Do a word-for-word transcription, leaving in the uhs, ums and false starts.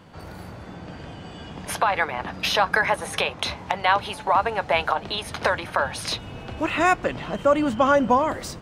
Spider-Man, Shocker has escaped, and now he's robbing a bank on East thirty-first. What happened? I thought he was behind bars.